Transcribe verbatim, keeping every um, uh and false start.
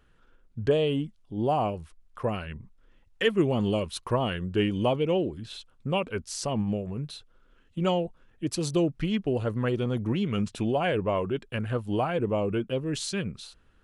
They love crime. Everyone loves crime. They love it always, not at some moment. You know, it's as though people have made an agreement to lie about it and have lied about it ever since.